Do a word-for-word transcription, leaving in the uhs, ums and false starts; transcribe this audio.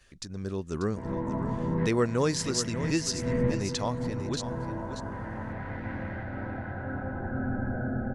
in the middle of the room. They were noiselessly busy, and they talked and whispered.